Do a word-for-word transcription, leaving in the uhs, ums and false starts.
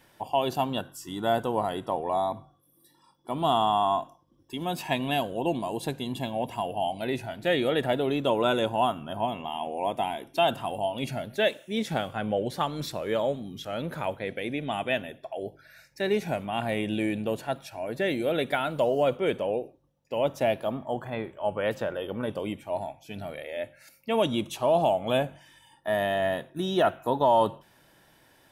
開心日子咧都會喺度啦。咁啊點樣稱咧？我都唔係好識點稱。我投降嘅呢場，即係如果你睇到呢度咧，你可能你可能鬧我啦。但係真係投降呢場，即係呢場係冇心水啊！我唔想求其俾啲馬俾人哋賭。即係呢場馬係亂到七彩。即係如果你揀賭，喂，不如賭賭一隻咁 OK， 我俾一隻你，咁你賭葉楚航算頭嘅嘢。因為葉楚航咧，誒呢日嗰個